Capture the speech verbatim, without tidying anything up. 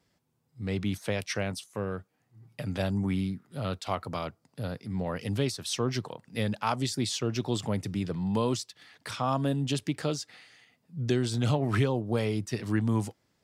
maybe fat transfer, and then we uh, talk about uh, more invasive surgical. And obviously surgical is going to be the most common just because there's no real way to remove